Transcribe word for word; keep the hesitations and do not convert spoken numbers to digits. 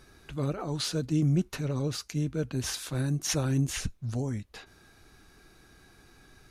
und war außerdem Mitherausgeber des Fanzines Void.